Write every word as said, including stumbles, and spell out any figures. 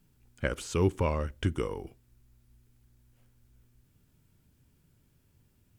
have so far to go.